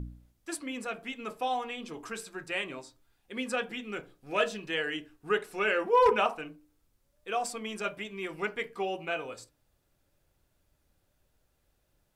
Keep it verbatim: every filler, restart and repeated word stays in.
This means I've beaten the fallen angel, Christopher Daniels. It means I've beaten the legendary Ric Flair. Woo, nothing. It also means I've beaten the Olympic gold medalist.